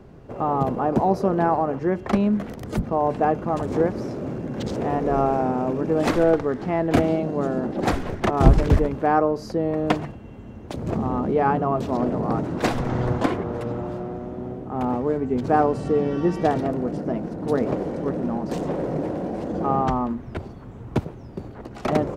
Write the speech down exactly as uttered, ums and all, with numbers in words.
Um, I'm also now on a drift team called Bad Karma Drifts, and uh, we're doing good. We're tandeming. We're uh, going to be doing battles soon. Uh, yeah, I know I'm falling a lot. Uh, we're going to be doing battles soon. This, that, and every which thing. It's great. It's working awesome. Um, and